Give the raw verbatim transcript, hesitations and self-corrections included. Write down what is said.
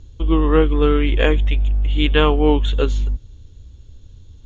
No longer regularly acting, he now works as